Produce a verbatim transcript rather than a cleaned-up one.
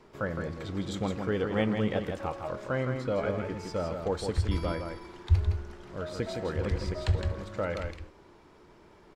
frame is, because we just want to create it randomly at the top of our frame. So I think it's uh, four sixty by, or six forty, I think it's six forty. Let's try it.